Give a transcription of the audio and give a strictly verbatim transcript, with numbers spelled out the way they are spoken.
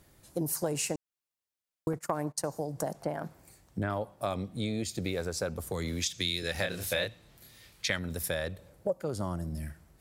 inflation. We're trying to hold that down. Now, um, you used to be, as I said before, you used to be the head of the Fed, chairman of the Fed. What goes on in there?